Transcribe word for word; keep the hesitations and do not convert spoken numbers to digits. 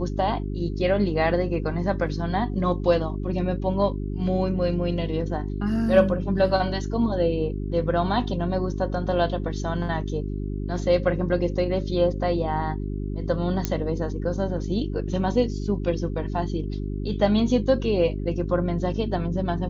gusta y quiero ligar de que con esa persona, no puedo, porque me pongo muy, muy, muy nerviosa. Ay. Pero, por ejemplo, cuando es como de, de broma, que no me gusta tanto la otra persona, que, no sé, por ejemplo, que estoy de fiesta y ya me tomo unas cervezas y cosas así, se me hace súper, súper fácil. Y también siento que, de que por mensaje también se me hace